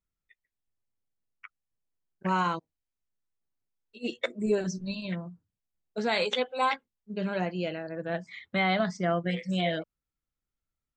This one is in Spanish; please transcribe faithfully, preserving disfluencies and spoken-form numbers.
Wow. Y Dios mío. O sea, ese plan yo no lo haría, la verdad. Me da demasiado miedo.